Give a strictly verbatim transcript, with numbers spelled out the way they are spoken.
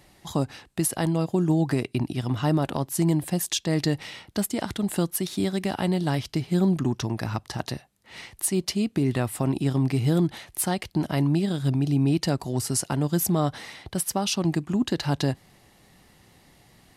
bis ein Neurologe in ihrem Heimatort Singen feststellte, dass die achtundvierzigjährige eine leichte Hirnblutung gehabt hatte. C T-Bilder von ihrem Gehirn zeigten ein mehrere Millimeter großes Aneurysma, das zwar schon geblutet hatte,